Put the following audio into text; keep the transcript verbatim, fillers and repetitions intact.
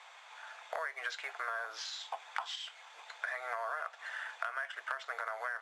Or you can just keep them as hanging all around. I'm actually personally going to wear them